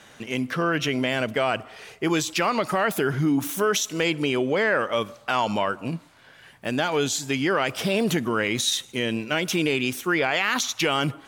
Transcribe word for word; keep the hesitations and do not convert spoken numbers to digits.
encouraging man of God. It was John MacArthur who first made me aware of Al Martin, and that was the year I came to Grace in nineteen eighty-three. I asked John,